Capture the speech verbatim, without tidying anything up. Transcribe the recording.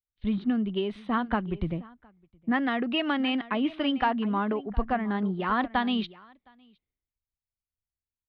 ಫ್ರಿಜ್ನೊಂದಿಗೆ ಸಾಕಾಗ್ಬಿಟ್ಟಿದೆ. ನನ್ನ ಅಡುಗೆ ಮನೇನ್ ice rink ಆಗಿ ಮಾಡೋ ಉಪಕರಣನ ಯಾರ್ ತಾನೇ ಇಷ್ಟ